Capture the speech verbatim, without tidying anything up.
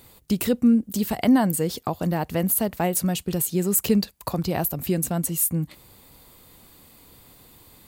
Die Krippen, die verändern sich auch in der Adventszeit, weil zum Beispiel das Jesuskind kommt ja erst am vierundzwanzigsten